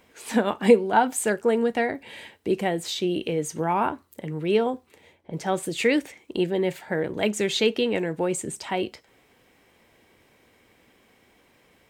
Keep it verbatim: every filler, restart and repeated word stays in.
So I love circling with her because she is raw and real and tells the truth, even if her legs are shaking and her voice is tight.